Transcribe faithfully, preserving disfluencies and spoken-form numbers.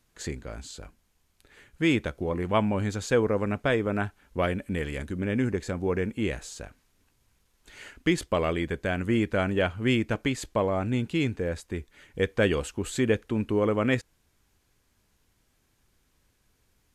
Xin kanssa. Viita kuoli vammoihinsa seuraavana päivänä vain neljänkymmenenyhdeksän vuoden iässä. Pispala liitetään Viitaan ja Viita Pispalaan niin kiinteästi, että joskus side tuntuu olevan est-